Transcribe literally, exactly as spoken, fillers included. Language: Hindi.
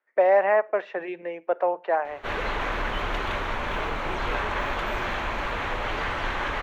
पैर है पर शरीर नहीं, पता वो क्या है?